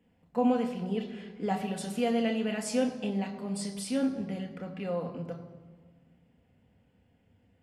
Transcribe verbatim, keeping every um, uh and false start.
cómo definir la filosofía de la liberación en la concepción del propio doctor.